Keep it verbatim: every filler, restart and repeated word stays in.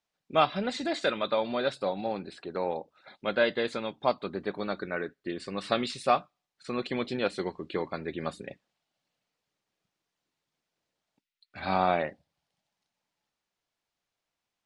まあ話し出したらまた思い出すとは思うんですけど、まあ大体そのパッと出てこなくなるっていうその寂しさ、その気持ちにはすごく共感できますね。はい。